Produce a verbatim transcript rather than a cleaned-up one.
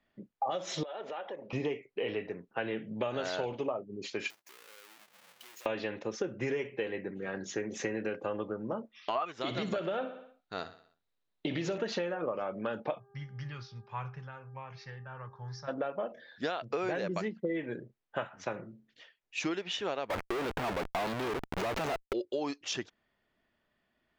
Asla, zaten direkt eledim. Hani bana He. sordular bunu işte şu ajantası, direkt eledim yani seni seni de tanıdığımdan. Abi zaten Ibiza'da ben... Ibiza'da şeyler var abi. Ben pa- biliyorsun partiler var, şeyler var, konserler var. Ya öyle ben bak. Şeydi. Ha sen. Şöyle bir şey var ha bak. Öyle tamam bak anlıyorum. Zaten o o şekilde